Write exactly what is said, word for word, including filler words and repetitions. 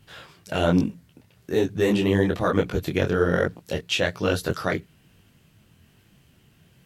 Um, it, the engineering department put together a, a checklist, a criteria